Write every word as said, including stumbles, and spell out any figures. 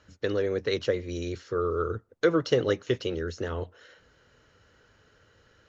been living with H I V for over ten, like fifteen years now.